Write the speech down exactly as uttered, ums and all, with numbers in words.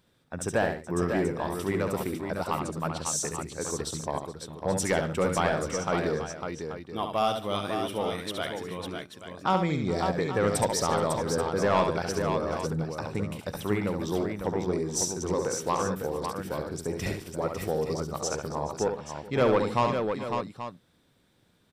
And today, we're reviewing our three nil defeat at the hands of Manchester City at Goodison Park. Once again, I'm joined by Ellis. How you doing? Not bad, well, it was what we expected, wasn't it? I mean, yeah, they're a top side, aren't they? They are the best in the world. I think a three nil result probably is a little bit flattering for us, to be fair, because they did wipe the floor with us in that second half. But, you know what, you can't...